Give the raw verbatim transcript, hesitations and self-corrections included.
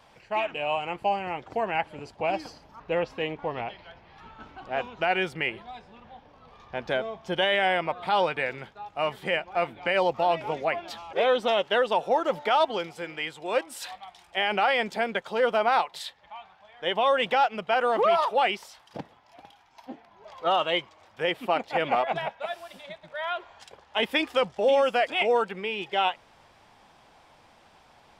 Troutdale, and I'm following around Cormac for this quest. There's Thane Cormac. That, that is me. And to, today I am a paladin of of Balabog the White. There's a there's a horde of goblins in these woods, and I intend to clear them out. They've already gotten the better of me twice. Oh, they they fucked him up. I think the boar that gored me got